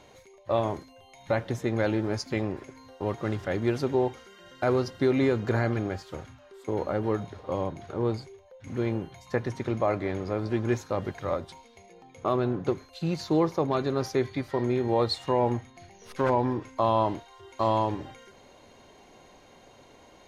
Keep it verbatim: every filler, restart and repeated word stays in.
uh, practicing value investing about twenty-five years ago, I was purely a Graham investor. So I would, um, I was doing statistical bargains, I was doing risk arbitrage. I mean, the key source of margin of safety for me was from, from um, um,